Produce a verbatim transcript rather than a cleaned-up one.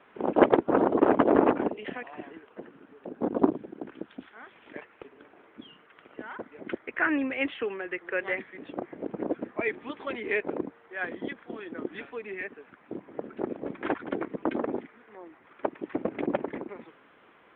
Die ga ik... Ja? Ik kan niet meer inzoomen met dit uh, ding. Oh, je voelt gewoon die hitte. Ja, hier voel je nou. Hier voel je die hitte.